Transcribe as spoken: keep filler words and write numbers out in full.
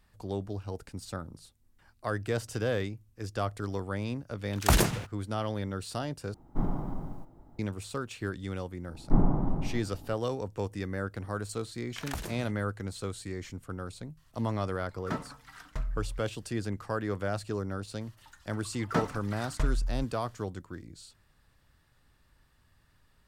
global health concerns. Our guest today is Doctor Lorraine Evangelista, who is not only a nurse scientist, but of research here at U N L V Nursing. She is a fellow of both the American Heart Association and American Association for Nursing, among other accolades. Her specialty is in cardiovascular nursing and received both her master's and doctoral degrees